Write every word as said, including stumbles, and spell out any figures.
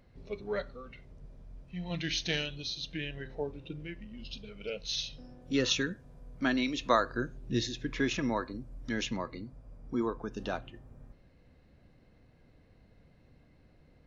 For the record, you understand this is being recorded and may be used in evidence? Yes, sir. My name is Barker. This is Patricia Morgan, Nurse Morgan. We work with the doctor.